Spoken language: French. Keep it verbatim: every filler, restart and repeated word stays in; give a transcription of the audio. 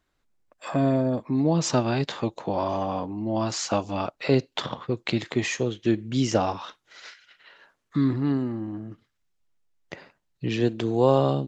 Euh, moi, ça va être quoi? Moi, ça va être quelque chose de bizarre. Mhm. Je dois